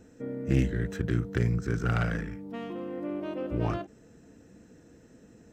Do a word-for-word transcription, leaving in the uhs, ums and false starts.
eager to do things as I want